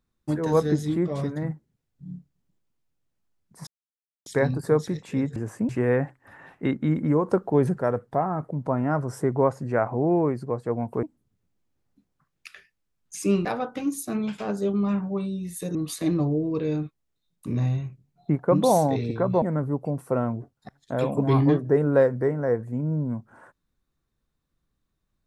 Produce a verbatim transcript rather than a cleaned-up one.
seu Muitas vezes apetite, importa. né? Desperta Sim, o seu com certeza. apetite, assim, é. E, e, e outra coisa, cara, para acompanhar, você gosta de arroz, gosta de alguma coisa? Sim, tava pensando em fazer um arroz, ali, um cenoura, né? Fica Não bom, fica sei. bom, né, viu, com frango. É Que um arroz combina. bem, le, bem levinho.